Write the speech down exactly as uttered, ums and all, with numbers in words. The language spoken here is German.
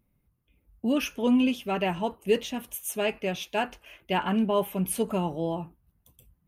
Ursprünglich war der Hauptwirtschaftszweig der Stadt der Anbau von Zuckerrohr.